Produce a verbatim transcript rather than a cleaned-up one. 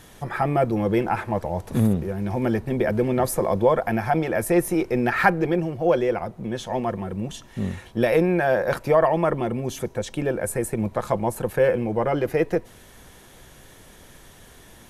محمد وما بين احمد عاطف. مم. يعني هما الاثنين بيقدموا نفس الادوار. انا همي الاساسي ان حد منهم هو اللي يلعب مش عمر مرموش. مم. لان اختيار عمر مرموش في التشكيل الاساسي منتخب مصر في المباراه اللي فاتت